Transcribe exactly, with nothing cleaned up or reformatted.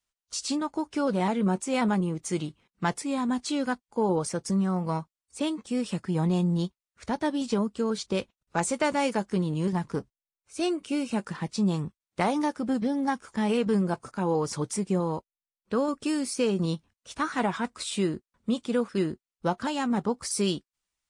父の故郷である松山に移り、松山中学校を卒業後、せんきゅうひゃくよねんに再び上京して、早稲田大学に入学。せんきゅうひゃくはちねん、大学部文学科英文学科を卒業。同級生に北原白秋、三木露風、和歌山牧水、